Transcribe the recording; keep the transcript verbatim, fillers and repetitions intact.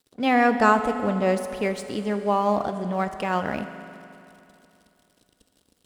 Narrow Gothic windows pierced either wall of the north gallery.